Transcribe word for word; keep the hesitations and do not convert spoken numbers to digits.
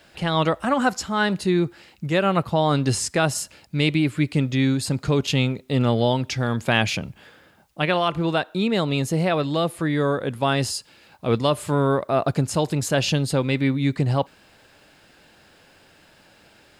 calendar. I don't have time to get on a call and discuss maybe if we can do some coaching in a long-term fashion. I got a lot of people that email me and say, hey, I would love for your advice. I would love for a, a consulting session, so maybe you can help.